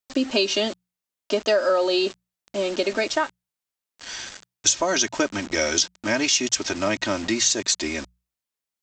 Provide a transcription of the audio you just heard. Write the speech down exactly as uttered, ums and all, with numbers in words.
be patient, get there early, and get a great shot. As far as equipment goes, Maddie shoots with a Nikon D sixty and